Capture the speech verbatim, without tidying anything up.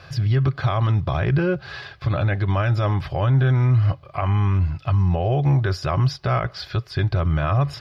Wir bekamen beide von einer gemeinsamen Freundin am, am Morgen des Samstags, vierzehnten März,